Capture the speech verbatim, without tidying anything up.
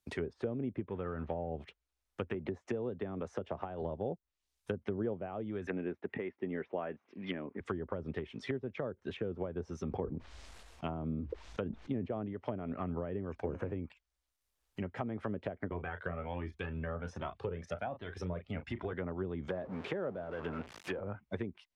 to it, so many people that are involved, but they distill it down to such a high level that the real value is in it is to paste in your slides, you know, for your presentations. Here's a chart that shows why this is important. Um, but, you know, John, to your point on, on writing reports, I think, you know, coming from a technical background, I've always been nervous about putting stuff out there because I'm like, you know, people are going to really vet and care about it. And yeah. I think